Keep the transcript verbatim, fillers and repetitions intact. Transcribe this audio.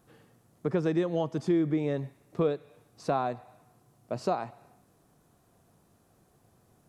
because they didn't want the two being put side by side.